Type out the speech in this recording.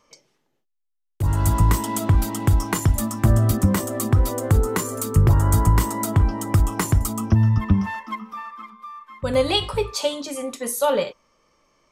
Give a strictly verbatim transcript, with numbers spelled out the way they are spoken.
When a liquid changes into a solid,